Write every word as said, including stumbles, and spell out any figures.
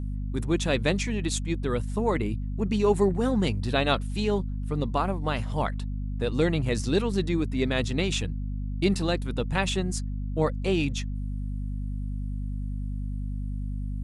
with which I venture to dispute their authority would be overwhelming did I not feel, from the bottom of my heart, that learning has little to do with the imagination, intellect with the passions, or age